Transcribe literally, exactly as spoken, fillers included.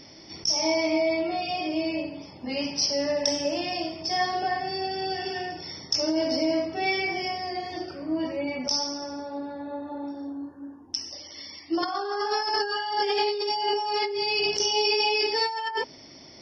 ऐ मेरे बिछड़े चमन तुझ पे दिल कुर्बान,